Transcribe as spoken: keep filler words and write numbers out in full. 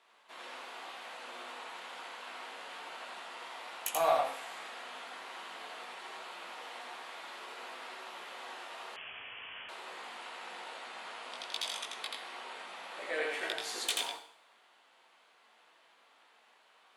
Off. I gotta turn the system on.